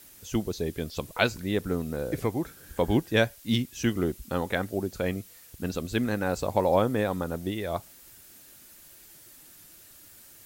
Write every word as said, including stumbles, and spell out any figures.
Super Sapiens, som faktisk lige er blevet øh, forbudt. forbudt ja, i cykelløb. Man må gerne bruge det i træning, men som simpelthen altså holder øje med, om man er ved at